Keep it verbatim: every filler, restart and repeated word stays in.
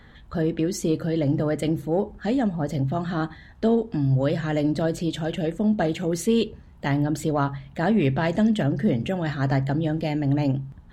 佢表示，佢領導嘅政府喺任何情況下都唔會下令再次採取封閉措施，但暗示話，假如拜登掌權，將會下達咁樣嘅命令。